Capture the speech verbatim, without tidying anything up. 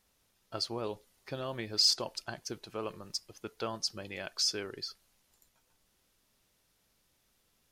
As well, Konami has stopped active development of the Dance Maniacs series.